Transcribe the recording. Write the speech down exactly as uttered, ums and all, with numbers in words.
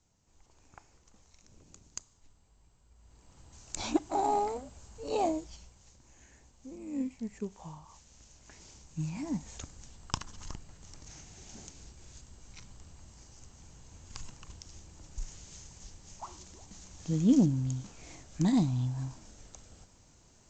Oh, yes. Yes, it's your paw. Yes. Leaving me, mine.